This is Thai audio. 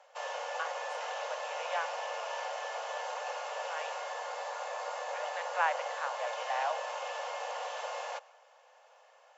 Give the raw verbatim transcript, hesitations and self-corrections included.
อ่านหนังสือวันนี้หรือยังไม่เรื่องนั้นกลายเป็นข่าวใหญ่ไปแล้ว